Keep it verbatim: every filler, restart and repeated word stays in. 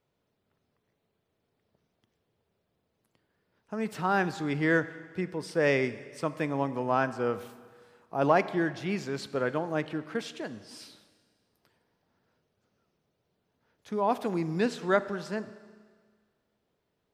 How many times do we hear people say something along the lines of, I like your Jesus, but I don't like your Christians? Too often we misrepresent